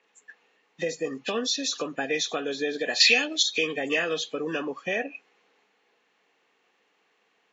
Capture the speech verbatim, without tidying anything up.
Desde entonces compadezco a los desgraciados que, engañados por una mujer,